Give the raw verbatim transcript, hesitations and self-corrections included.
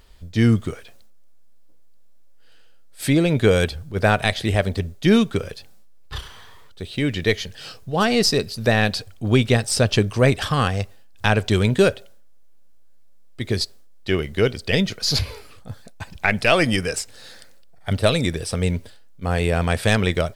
do good. Feeling good without actually having to do good, it's a huge addiction. Why is it that we get such a great high out of doing good? Because doing good is dangerous. I'm telling you this. I'm telling you this. I mean, my uh, my family got